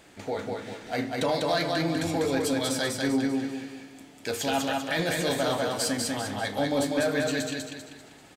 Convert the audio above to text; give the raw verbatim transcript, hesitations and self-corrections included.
important. I don't like doing toilets unless I do the flap and the fill valve at the same time. I almost never just